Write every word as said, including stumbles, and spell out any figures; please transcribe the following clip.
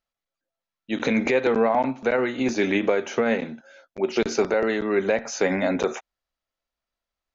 You can get around very easily by train, which is a very relaxing and affordable